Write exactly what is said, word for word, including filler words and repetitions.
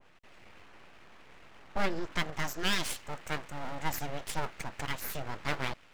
Ой, ну тогда знаешь, что как бы грузовичок красиво, давай.